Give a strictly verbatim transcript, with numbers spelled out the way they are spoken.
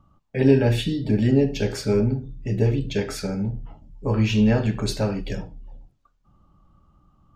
Elle est la fille de Lynette Jackson et David Jackson, originaires du Costa Rica.